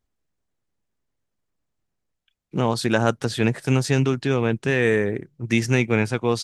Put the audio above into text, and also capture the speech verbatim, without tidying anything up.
No, si las adaptaciones que están haciendo últimamente Disney con esa cosa.